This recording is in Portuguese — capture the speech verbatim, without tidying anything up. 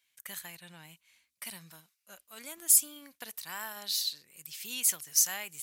de carreira, não é? Caramba, olhando assim para trás, é difícil, eu sei,